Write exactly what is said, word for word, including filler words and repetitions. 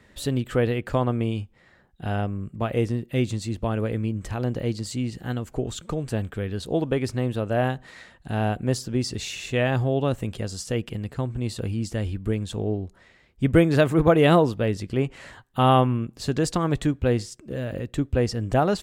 syndicate economy um, by ag- agencies, by the way. I mean talent agencies and, of course, content creators. All the biggest names are there. Uh, MrBeast is a shareholder. I think he has a stake in the company, so he's there. He brings all... He brings everybody else, basically. Um, so this time it took place. Uh, it took place in Dallas